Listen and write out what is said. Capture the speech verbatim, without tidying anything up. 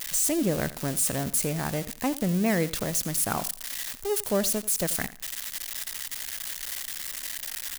Singular coincidence, he added. I've been married twice myself. But of course that's different.